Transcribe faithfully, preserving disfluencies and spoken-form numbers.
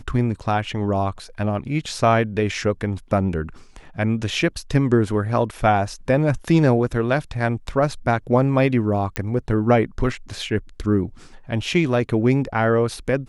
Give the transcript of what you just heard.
between the clashing rocks, and on each side they shook and thundered, and the ship's timbers were held fast. Then Athena with her left hand thrust back one mighty rock, and with her right pushed the ship through, and she, like a winged arrow, sped